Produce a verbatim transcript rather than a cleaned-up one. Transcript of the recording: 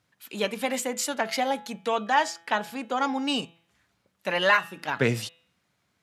Γιατί φέρεσαι έτσι στο ταξί, αλλά κοιτώντας καρφί τώρα μουνί. Τρελάθηκα. Παιδιά.